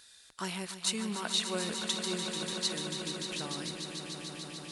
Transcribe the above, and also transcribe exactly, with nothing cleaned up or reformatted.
I have too much work to do here, Tony replied.